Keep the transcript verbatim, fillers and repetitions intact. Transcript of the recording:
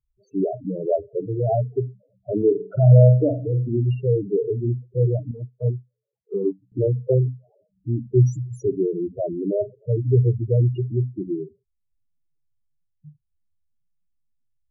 yapmaya başladı ve artık hani kahvaltı yapmak gibi bir şeydi. Ödül spor yapmaktan, gitmekten bir eksik hissediyorum kendime. Sanki de hocam çıkmış gibiyim.